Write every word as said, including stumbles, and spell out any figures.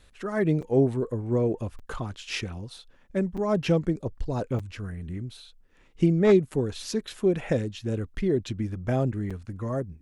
striding over a row of conch shells and broad-jumping a plot of geraniums, he made for a six-foot hedge that appeared to be the boundary of the garden.